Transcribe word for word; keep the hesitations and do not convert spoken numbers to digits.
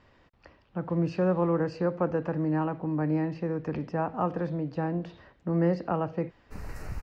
La Comissió de Valoració pot determinar la conveniència d'utilitzar altres mitjans només a l'efecte.